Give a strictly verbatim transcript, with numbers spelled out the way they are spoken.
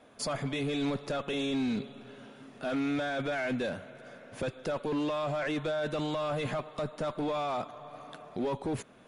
صحبه المتقين. أما بعد، فاتقوا الله عباد الله حق التقوى وكفوا